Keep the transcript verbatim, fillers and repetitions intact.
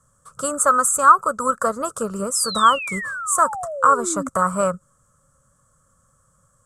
कि इन समस्याओं को दूर करने के लिए सुधार की सख्त आवश्यकता है।